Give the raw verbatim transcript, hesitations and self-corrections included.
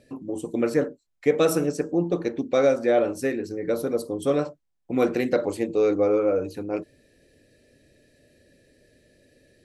como uso comercial. ¿Qué pasa en ese punto? Que tú pagas ya aranceles, en el caso de las consolas, como el treinta por ciento del valor adicional.